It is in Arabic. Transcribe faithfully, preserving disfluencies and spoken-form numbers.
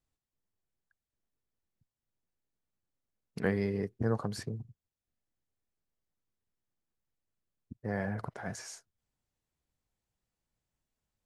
إيه اتنين وخمسين. يا كنت حاسس.